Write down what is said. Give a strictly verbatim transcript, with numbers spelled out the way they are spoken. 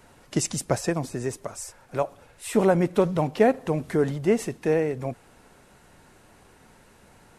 Qu'est-ce qui se passait dans ces espaces? Alors, sur la méthode d'enquête, donc euh, l'idée c'était donc